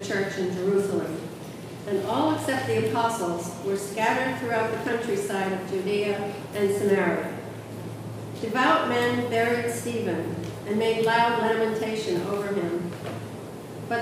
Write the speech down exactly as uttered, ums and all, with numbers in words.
church in Jerusalem, and all except the apostles were scattered throughout the countryside of Judea and Samaria. Devout men buried Stephen and made loud lamentation over him.